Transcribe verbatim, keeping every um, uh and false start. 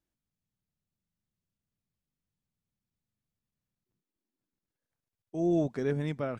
Uh, ¿querés venir para